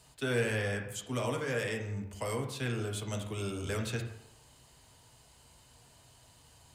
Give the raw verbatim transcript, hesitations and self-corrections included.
øh, skulle aflevere en prøve til, som man skulle lave en test